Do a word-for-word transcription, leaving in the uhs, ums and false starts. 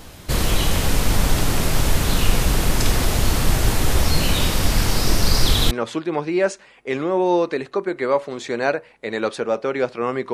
En los últimos días, el nuevo telescopio que va a funcionar en el Observatorio Astronómico